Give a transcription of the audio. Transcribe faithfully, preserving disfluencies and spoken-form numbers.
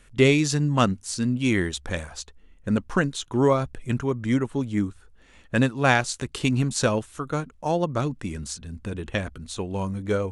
Days and months and years passed, and the prince grew up into a beautiful youth, and at last the king himself forgot all about the incident that had happened so long ago.